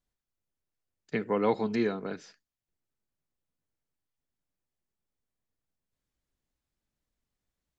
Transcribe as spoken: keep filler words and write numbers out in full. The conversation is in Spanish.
Sí, con los ojos hundidos, me parece.